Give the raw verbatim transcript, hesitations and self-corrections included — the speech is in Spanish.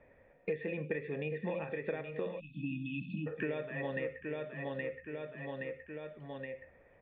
Es el impresionismo abstracto y Claude Monet, Claude Monet, Claude Monet, Claude Monet.